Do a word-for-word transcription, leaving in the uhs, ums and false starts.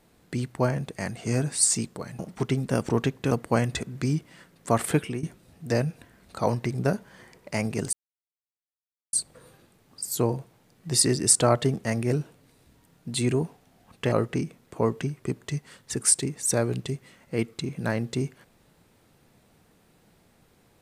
B point and here C point. Putting the protector point B perfectly, then counting the angles. So this is starting angle zero, thirty, forty, fifty, sixty, seventy, eighty, ninety,